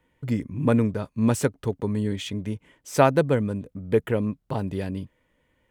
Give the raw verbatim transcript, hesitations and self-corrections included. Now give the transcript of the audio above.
ꯒꯤ ꯃꯅꯨꯡꯗ ꯃꯁꯛ ꯊꯣꯛꯄ ꯃꯤꯑꯣꯏꯁꯤꯡꯗꯤ ꯁꯥꯗꯚꯔꯃꯟ ꯕꯤꯀ꯭ꯔꯝ ꯄꯥꯟꯗ꯭ꯌꯥꯅꯤ꯫